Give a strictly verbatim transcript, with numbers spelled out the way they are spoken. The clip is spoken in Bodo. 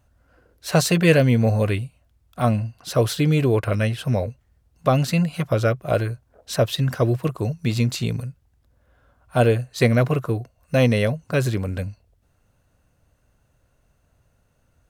सासे बेरामि महरै, आं सावस्रि मिरुआव थानाय समाव बांसिन हेफाजाब आरो साबसिन खाबुफोरखौ मिजिं थियोमोन, आरो जेंनाफोरखौ नायनायाव गाज्रि मोनदों।